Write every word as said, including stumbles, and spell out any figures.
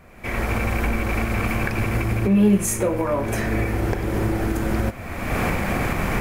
means the world.